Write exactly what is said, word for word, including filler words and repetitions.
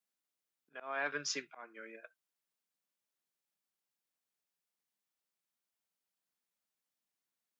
No, I haven't seen Ponyo yet.